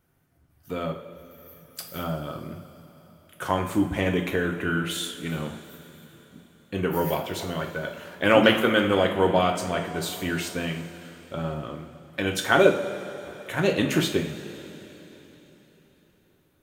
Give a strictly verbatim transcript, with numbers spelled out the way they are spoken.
the um, Kung Fu Panda characters, you know, into robots or something like that. And it'll make them into like robots and like this fierce thing. Um, and it's kind of kind of interesting.